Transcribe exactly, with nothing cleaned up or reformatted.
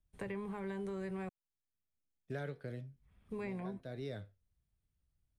estaremos hablando de nuevo. Claro, Karen. Me Bueno, encantaría.